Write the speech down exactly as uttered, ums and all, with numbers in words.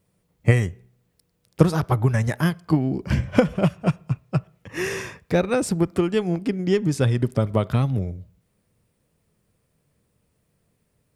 Hei, terus apa gunanya aku? Karena sebetulnya mungkin dia bisa hidup tanpa kamu.